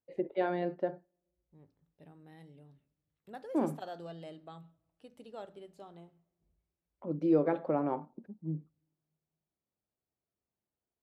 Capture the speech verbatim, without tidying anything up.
effettivamente. Mm, però meglio. Ma dove sei Mm. stata tu all'Elba? Che ti ricordi le zone? Oddio, calcola no.